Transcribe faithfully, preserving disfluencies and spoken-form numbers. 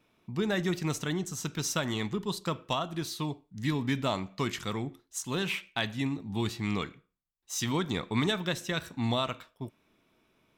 вы найдете на странице с описанием выпуска по адресу willbedone точка ру слэш сто восемьдесят. Сегодня у меня в гостях Марк Кукс.